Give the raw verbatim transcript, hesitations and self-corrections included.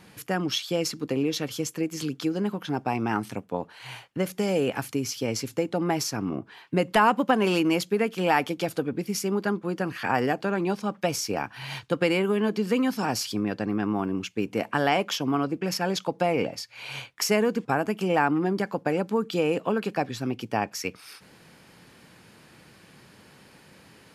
Τελευταία μου σχέση που τελείωσε αρχές τρίτης λυκείου δεν έχω ξαναπάει με άνθρωπο. Δεν φταίει αυτή η σχέση, φταίει το μέσα μου. Μετά από πανελλήνιες πήρα κιλάκια και η αυτοπεποίθησή μου ήταν που ήταν χάλια, τώρα νιώθω απέσια. Το περίεργο είναι ότι δεν νιώθω άσχημη όταν είμαι μόνη μου σπίτι, αλλά έξω μόνο δίπλα σε άλλες κοπέλες. Ξέρω ότι παρά τα κιλά μου είμαι μια κοπέλα που, οκ, okay, όλο και κάποιος θα με κοιτάξει.